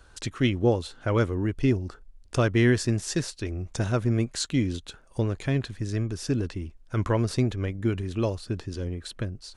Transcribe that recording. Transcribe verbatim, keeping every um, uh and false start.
The decree was, however, repealed, Tiberius insisting to have him excused on account of his imbecility and promising to make good his loss at his own expense.